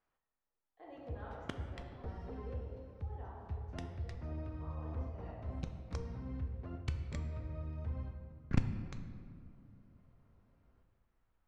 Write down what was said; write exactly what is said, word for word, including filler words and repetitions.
An economics discussion on T V. What are the tensions of politics?